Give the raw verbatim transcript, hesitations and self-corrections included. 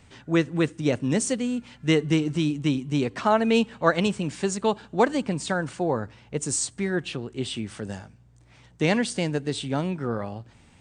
with, with the ethnicity, the, the, the, the, the economy, or anything physical. What are they concerned for? It's a spiritual issue for them. They understand that this young girl